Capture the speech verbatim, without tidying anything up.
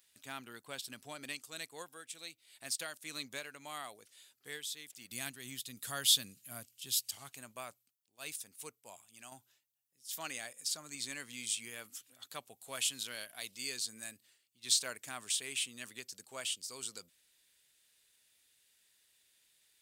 com to request an appointment in clinic or virtually and start feeling better tomorrow with Bears safety DeAndre Houston Carson uh, just talking about life and football. You know, it's funny. I, some of these interviews, you have a couple questions or ideas, and then you just start a conversation. You never get to the questions. Those are the